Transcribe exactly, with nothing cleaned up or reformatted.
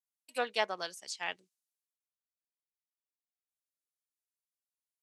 Gölge Adaları seçerdim.